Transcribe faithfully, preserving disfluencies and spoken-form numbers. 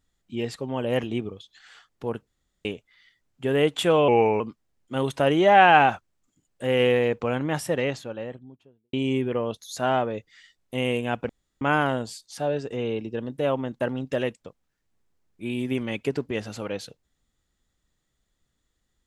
y es como leer libros, porque yo de hecho me gustaría eh, ponerme a hacer eso, a leer muchos libros, tú sabes, en aprender más, ¿sabes? Eh, literalmente aumentar mi intelecto. Y dime, ¿qué tú piensas sobre eso?